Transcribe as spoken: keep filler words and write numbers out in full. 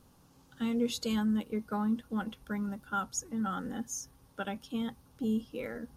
I understand that you're going to want to bring the cops in on this, but I can't be here.